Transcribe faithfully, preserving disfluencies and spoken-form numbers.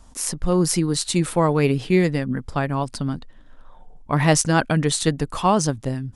"Suppose he was too far away to hear them," replied Altamont, "or has not understood the cause of them.